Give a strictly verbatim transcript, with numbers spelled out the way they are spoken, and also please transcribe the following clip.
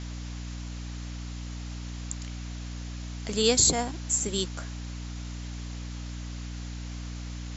Леша Свик.